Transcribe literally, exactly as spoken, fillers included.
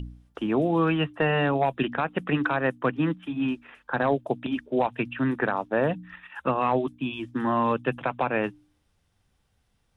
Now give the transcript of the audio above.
știu, este o aplicație prin care părinții care au copii cu afecțiuni grave, autism, tetraparez,